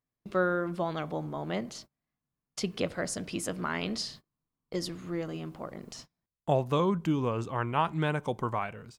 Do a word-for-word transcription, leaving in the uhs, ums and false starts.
super vulnerable moment to give her some peace of mind is really important. Although doulas are not medical providers,